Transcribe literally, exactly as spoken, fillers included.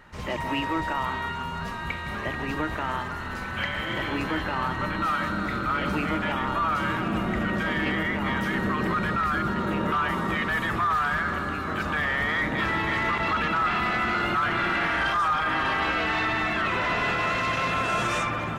That we were gone. That we were gone. That we were gone. That we were gone. Today is April twenty-ninth, nineteen eighty-five. Today is April twenty-ninth, nineteen eighty-five.